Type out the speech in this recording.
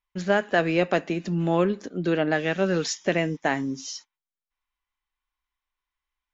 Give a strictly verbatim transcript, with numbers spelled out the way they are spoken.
Karlstadt havia patit molt durant la Guerra dels Trenta Anys.